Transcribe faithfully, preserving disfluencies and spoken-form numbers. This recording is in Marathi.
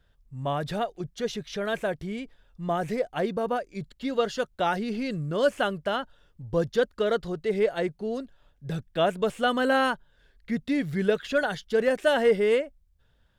माझ्या उच्च शिक्षणासाठी माझे आई बाबा इतकी वर्ष काहीही न सांगता बचत करत होते हे ऐकून धक्काच बसला मला. किती विलक्षण आश्चर्याचं आहे हे.